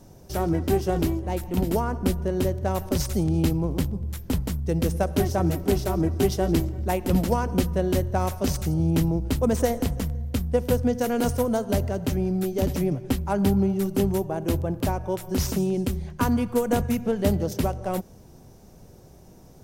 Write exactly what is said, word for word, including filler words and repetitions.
Pressure me, pressure me, like them want me to let off a steam. Then just a pressure me, pressure me, pressure me, like them want me to let off a steam. What me say? The first me turn on a stone as like a dream, me a dream. I knew me use the robot up and cock up the scene. And the crowd of people them just rock and